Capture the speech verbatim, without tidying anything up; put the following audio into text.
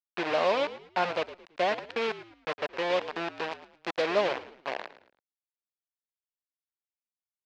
below, and the staircase with the door leading to the lower floor.